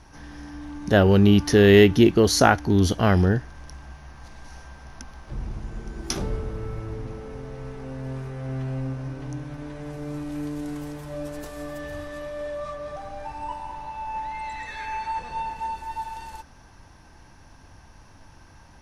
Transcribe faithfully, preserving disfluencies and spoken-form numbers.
that will need to get Gosaku's armor.